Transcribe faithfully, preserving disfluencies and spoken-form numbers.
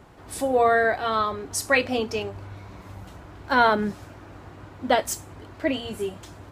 for um, spray painting. Um, that's pretty easy.